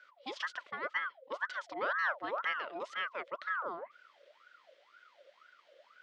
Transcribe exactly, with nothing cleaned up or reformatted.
He's just a father with a testimonial like that.